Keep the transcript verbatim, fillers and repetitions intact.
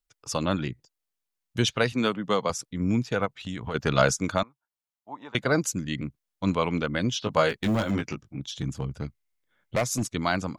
sondern lebt. Wir sprechen darüber, was Immuntherapie heute leisten kann, wo ihre Grenzen liegen und warum der Mensch dabei immer im Mittelpunkt stehen sollte. Lasst uns gemeinsam